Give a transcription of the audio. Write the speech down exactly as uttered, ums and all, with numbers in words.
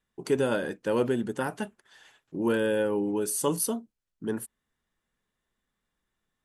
وكده التوابل بتاعتك و... والصلصة من